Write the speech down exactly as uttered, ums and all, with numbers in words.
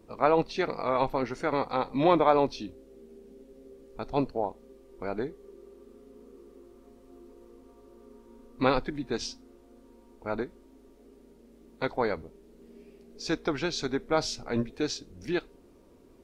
ralentir, euh, enfin je vais faire un, un moins de ralenti. À trente-trois. Regardez. Maintenant à toute vitesse. Regardez. Incroyable. Cet objet se déplace à une vitesse virtuelle.